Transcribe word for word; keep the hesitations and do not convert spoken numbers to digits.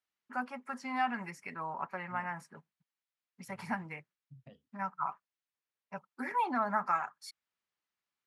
崖っぷちにあるんですけど、当たり前はい。なんですけど、岬なんで。はい。なんか、やっぱ海のなんか、